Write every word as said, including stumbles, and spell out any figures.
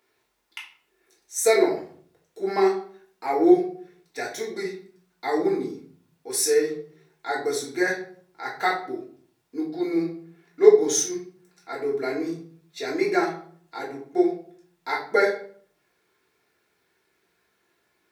Selɔ, kuma, awo, dzatsugbi, awuni, ose, agbezuge, akakpo, nukunu, logosu, adoblanui, tsiamiga, adukpo, akpe.